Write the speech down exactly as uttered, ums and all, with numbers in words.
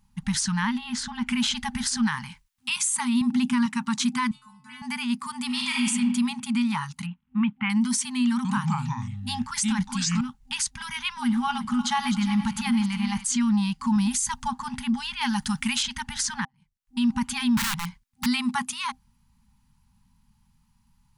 personali e sulla crescita personale. Essa implica la capacità di comprendere e condividere i sentimenti degli altri, mettendosi nei loro panni. In questo articolo esploreremo il ruolo cruciale dell'empatia nelle relazioni e come essa può contribuire alla tua crescita personale. Empatia in breve. L'empatia